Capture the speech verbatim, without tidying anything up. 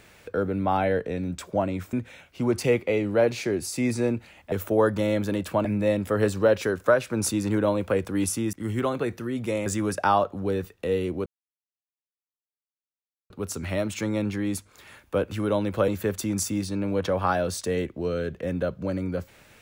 Urban Meyer in twenty. He would take a redshirt season, a four games and a twenty, and then for his redshirt freshman season, he would only play three seasons. He would only play three games. He was out with a with with some hamstring injuries, but he would only play a fifteen season in which Ohio State would end up winning the